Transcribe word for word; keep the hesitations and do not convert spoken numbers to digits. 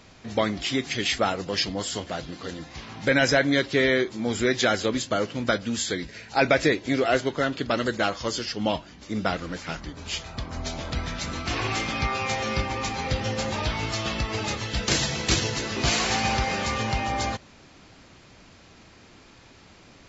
بانکی کشور با شما صحبت میکنیم. به نظر میاد که موضوع جذابی است براتون و دوست دارید. البته این رو عرض بکنم که بنا به درخواست شما این برنامه تقدیم میشه.